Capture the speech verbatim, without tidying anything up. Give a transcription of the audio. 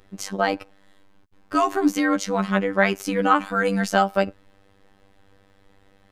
to like go from zero to one hundred, right? So you're not hurting yourself. Like